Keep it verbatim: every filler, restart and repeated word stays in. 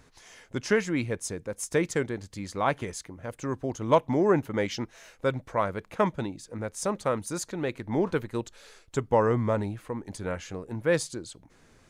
The Treasury had said that state-owned entities like Eskom have to report a lot more information than private companies, and that sometimes this can make it more difficult to borrow money from international investors.